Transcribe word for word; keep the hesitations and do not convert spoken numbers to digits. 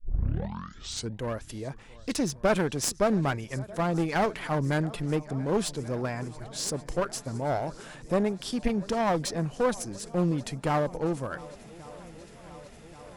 said Dorothea. "It is better to spend money in finding out how men can make the most of the land which supports them all, than in keeping dogs and horses only to gallop over it."